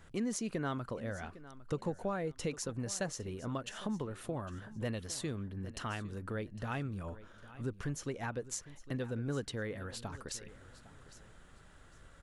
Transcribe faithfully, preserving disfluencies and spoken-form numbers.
In this economical era, the kokwai takes of necessity a much humbler form than it assumed in the time of the great daimyo, of the princely abbots, and of the military aristocracy.